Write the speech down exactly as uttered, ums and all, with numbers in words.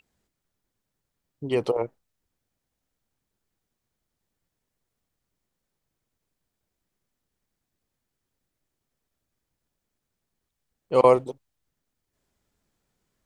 ये तो है। और